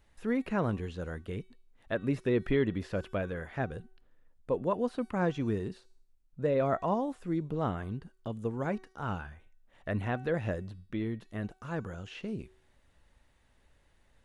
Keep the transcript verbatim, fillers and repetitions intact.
Three calendars at our gate. At least they appear to be such by their habit. But what will surprise you is, they are all three blind of the right eye, and have their heads, beards, and eyebrows shaved.